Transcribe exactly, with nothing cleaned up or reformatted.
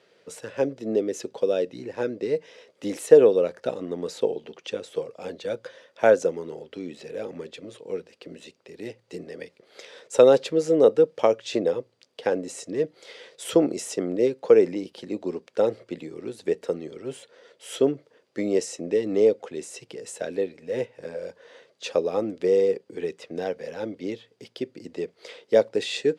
Aslında hem dinlemesi kolay değil hem de dilsel olarak da anlaması oldukça zor. Ancak her zaman olduğu üzere amacımız oradaki müzikleri dinlemek. Sanatçımızın adı Park Jin-a. Kendisini Sum isimli Koreli ikili gruptan biliyoruz ve tanıyoruz. Sum bünyesinde neoklasik eserler ile e, çalan ve üretimler veren bir ekip idi. Yaklaşık